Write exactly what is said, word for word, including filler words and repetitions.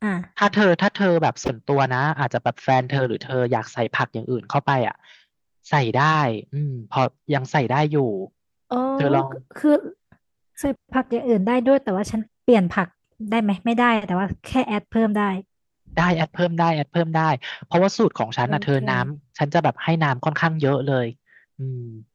อ่ะถ้าเธอถ้าเธอแบบส่วนตัวนะอาจจะแบบแฟนเธอหรือเธออยากใส่ผักอย่างอื่นเข้าไปอ่ะใส่ได้อืมพอยังใส่ได้อยู่อ๋อเธอลองคือใส่ผักอย่างอื่นได้ด้วยแต่ว่าฉันเปลี่ยนผักได้ไหมไม่ได้แต่ว่าแค่แอดเพิ่มได้ได้แอดเพิ่มได้แอดเพิ่มได้เพราะว่าสูตรของฉันโออ่ะเธอเคน้ำฉันจะแบบให้น้ำค่อนข้างเยอะเลยอืม